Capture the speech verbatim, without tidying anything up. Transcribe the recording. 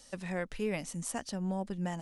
of her appearance in such a morbid manner.